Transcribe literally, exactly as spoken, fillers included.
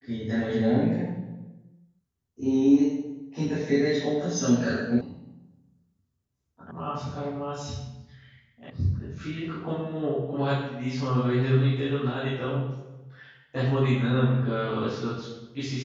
e termodinâmica. E quinta-feira é de computação, cara. Massa, cara, massa. Física, como, como eu já te disse uma vez, eu não entendo nada, então termodinâmica, esses outros, esses